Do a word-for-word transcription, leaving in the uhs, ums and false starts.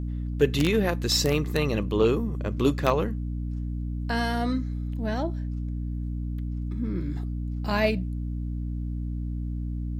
But do you have the same thing in a blue, a blue color? Um, well, hmm, I